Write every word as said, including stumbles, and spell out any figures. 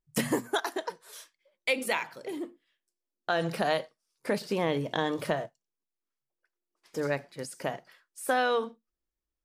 Exactly. Uncut. Christianity Uncut. Director's cut. So